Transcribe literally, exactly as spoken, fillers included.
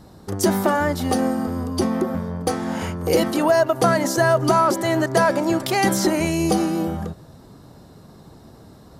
To find you, if you ever find yourself lost in the dark and you can't see,